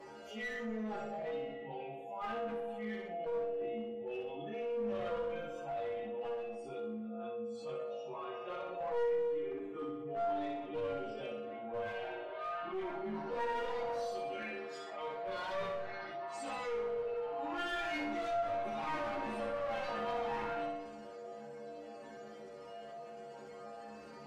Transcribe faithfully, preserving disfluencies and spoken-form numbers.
Junior people, find a few more people, lean over tables and, and such like. Don't worry if the wine blows everywhere. We'll be lots of it, okay? So, really get the parents around.